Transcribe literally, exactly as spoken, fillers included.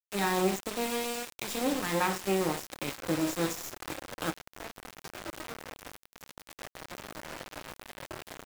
Yeah, yesterday actually my last day was at Christmas.